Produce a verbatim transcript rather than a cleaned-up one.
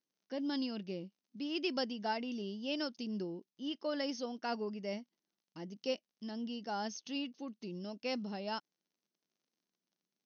ಪಕ್ಕದ್ಮನೆಯೋರ್ಗೆ ಬೀದಿ ಬದಿ ಗಾಡಿಲಿ ಏನೋ ತಿಂದು ಈಕೋಲೈ ಸೋಂಕಾಗೋಗಿದೆ, ಅದ್ಕೇ ನಂಗೀಗ ಸ್ಟ್ರೀಟ್ ಫುಡ್ ತಿನ್ನೋಕೇ ಭಯ.